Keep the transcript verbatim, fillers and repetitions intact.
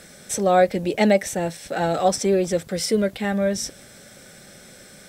D S L R, it could be M X F, uh, all series of prosumer cameras.